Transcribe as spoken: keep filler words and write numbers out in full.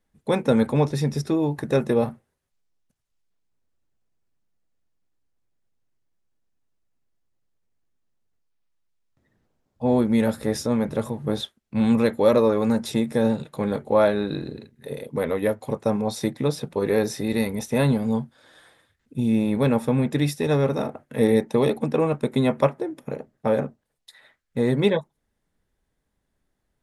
Cuéntame, ¿cómo te sientes tú? ¿Qué tal te va? Uy, mira, que esto me trajo pues un recuerdo de una chica con la cual, eh, bueno, ya cortamos ciclos, se podría decir, en este año, ¿no? Y bueno, fue muy triste, la verdad. Eh, te voy a contar una pequeña parte para, a ver, eh, mira,